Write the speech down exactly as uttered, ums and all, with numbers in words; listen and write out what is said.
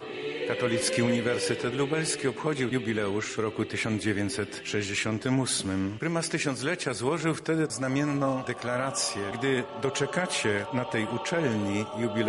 Katolicki Uniwersytet Lubelski obchodził jubileusz w roku tysiąc dziewięćset sześćdziesiątym ósmym. Prymas tysiąclecia złożył wtedy znamienną deklarację. Gdy doczekacie na tej uczelni jubileusz,